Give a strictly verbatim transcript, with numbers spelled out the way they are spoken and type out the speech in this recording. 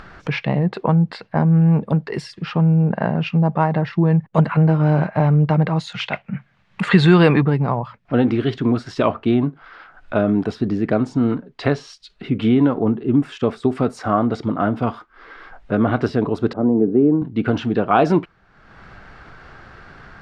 bestellt und, ähm, und ist schon, äh, schon dabei, da Schulen und andere ähm, damit auszustatten. Friseure im Übrigen auch. Und in die Richtung muss es ja auch gehen, ähm, dass wir diese ganzen Test-, Hygiene- und Impfstoff so verzahnen, dass man einfach, äh, man hat das ja in Großbritannien gesehen, die können schon wieder reisen.